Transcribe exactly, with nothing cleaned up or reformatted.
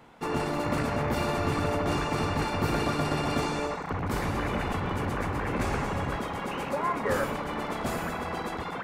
Longer.